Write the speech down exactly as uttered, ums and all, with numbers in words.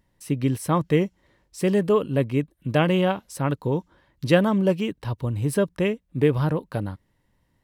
ᱥᱤᱜᱤᱞ ᱥᱟᱣᱛᱮ ᱥᱮᱞᱮᱫᱚᱜ ᱞᱟᱹᱜᱤᱫ ᱫᱟᱲᱮᱭᱟᱜ ᱥᱟᱬᱠᱚ ᱡᱟᱱᱟᱢ ᱞᱟᱹᱜᱤᱫ ᱛᱷᱟᱯᱚᱱ ᱦᱤᱥᱟᱹᱵᱛᱮ ᱵᱮᱣᱦᱟᱨᱚᱜ ᱠᱟᱱᱟ ᱾